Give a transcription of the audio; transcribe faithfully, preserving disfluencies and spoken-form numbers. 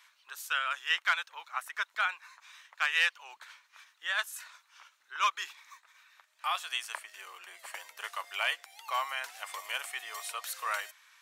Dus uh, jij kan het ook als ik het kan, kan jij het ook. Yes, lobby. Als je deze video leuk vindt, druk op like, comment en voor meer video's subscribe.